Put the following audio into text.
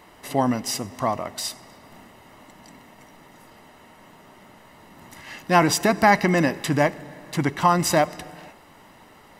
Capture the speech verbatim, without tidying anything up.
performance of products. Now, to step back a minute to that to the concept